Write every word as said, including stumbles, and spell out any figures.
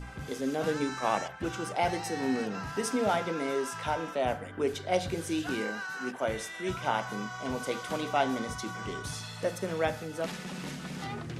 is another new product, which was added to the loom. This new item is cotton fabric, which, as you can see here, requires three cotton and will take twenty-five minutes to produce. That's going to wrap things up.